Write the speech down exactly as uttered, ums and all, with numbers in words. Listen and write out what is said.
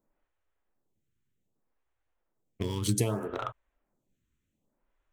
哦，是这样子的啊。